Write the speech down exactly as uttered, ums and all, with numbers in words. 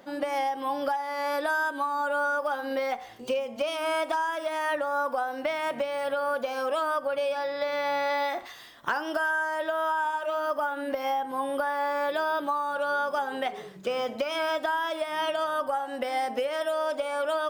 곰배 몽갈라 모로 곰배 디디다예로 곰배 베로 데로 구리열레 안갈로 아로 곰배 몽갈라 모로 곰배 디디다예로 곰배 베로 데로